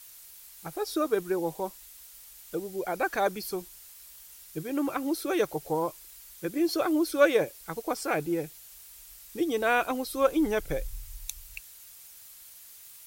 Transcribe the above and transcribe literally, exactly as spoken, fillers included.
Afasuo bebree wɔ hɔ. Egugu adaka bi so. Ebinom ahosuo yɛ kɔkɔɔ. Ebi nso ahosuo yɛ akokɔsradeɛ. Ne nyinaa ahosuo nyɛ pɛ.